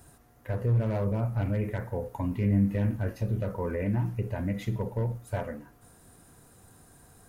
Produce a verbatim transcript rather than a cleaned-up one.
Katedral hau da Amerikako kontinentean altxatutako lehena eta Mexikoko zaharrena.